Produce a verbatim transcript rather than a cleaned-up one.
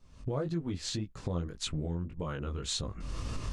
Why do we see climates warmed by another sun?